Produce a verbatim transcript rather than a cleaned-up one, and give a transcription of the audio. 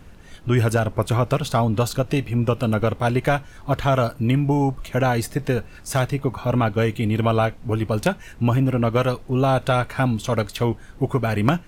दुई हजार पचहत्तर साउन दस गते भीमदत्त नगरपालिका अठार निम्बु खेडा स्थित साथीको घरमा गएकी निर्मला भोलिपल्ट महेन्द्रनगर उलाटाखाम सडक छेउ उखुबारीमा